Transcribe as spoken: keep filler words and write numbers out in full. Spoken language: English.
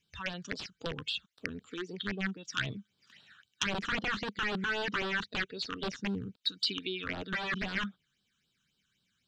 parental support for increasingly longer time. I kind of think I'm very, very active of listening to T V or the radio.